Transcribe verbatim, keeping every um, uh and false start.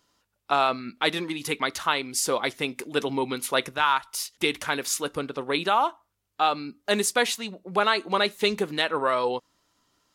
Um, I didn't really take my time, so I think little moments like that did kind of slip under the radar. Um, and especially when I when I think of Netero,